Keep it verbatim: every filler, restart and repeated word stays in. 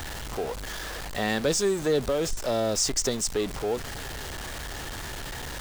port. And basically they're both uh, sixteen speed port.